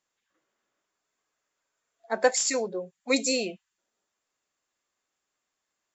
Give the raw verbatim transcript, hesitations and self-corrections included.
Отовсюду, уйди!